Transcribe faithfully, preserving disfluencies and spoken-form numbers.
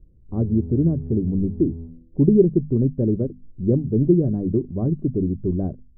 ஆகிய திருநாட்களை முன்னிட்டு குடியரசு துணைத் தலைவர் எம் வெங்கையா நாயுடு வாழ்த்து தெரிவித்துள்ளார்.